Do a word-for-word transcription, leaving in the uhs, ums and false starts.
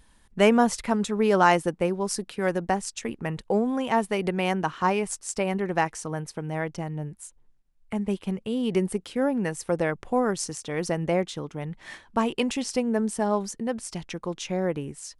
They must come to realize that they will secure the best treatment only as they demand the highest standard of excellence from their attendants. And they can aid in securing this for their poorer sisters and their children by interesting themselves in obstetrical charities.